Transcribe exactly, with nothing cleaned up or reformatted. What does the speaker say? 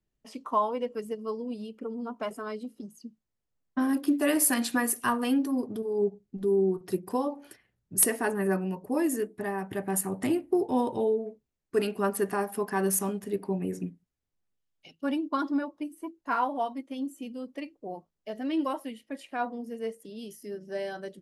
call e depois evoluir para uma peça mais difícil. Ah, que interessante. Mas além do, do, do tricô, você faz mais alguma coisa para para passar o tempo? Ou, ou por enquanto você tá focada só no tricô mesmo? Por enquanto, meu principal hobby tem sido o tricô. Eu também gosto de praticar alguns exercícios, é, andar de